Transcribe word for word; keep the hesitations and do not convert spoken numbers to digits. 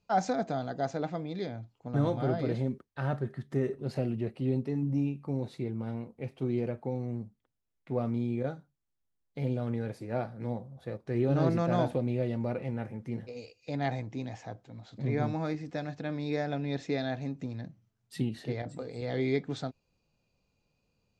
casa, estaba en la casa de la familia, con la No, pero mamá y por eso. ejemplo, ah, pero es que usted, o sea, yo es que yo entendí como si el man estuviera con tu amiga en la universidad. No, o sea, ustedes iban a No, no, visitar a su no. amiga allá en, Bar- en Argentina. eh, en Argentina, exacto. Nosotros Ujú. íbamos a visitar a nuestra amiga en la universidad en Argentina, Sí, que sí, ella, sí, pues, sí. ella vive cruzando.